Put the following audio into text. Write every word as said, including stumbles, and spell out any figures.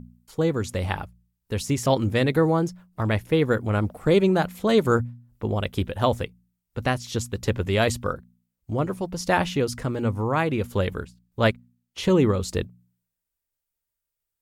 flavors they have. Their sea salt and vinegar ones are my favorite when I'm craving that flavor but want to keep it healthy. But that's just the tip of the iceberg. Wonderful pistachios come in a variety of flavors, like chili roasted,